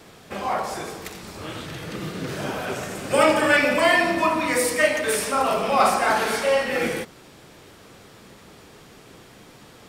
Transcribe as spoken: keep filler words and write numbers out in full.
Heart system. Wondering when would we escape the smell of musk after standing